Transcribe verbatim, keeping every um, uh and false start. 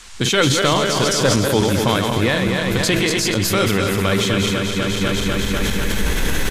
The show starts at seven forty-five p m. For tickets and further information,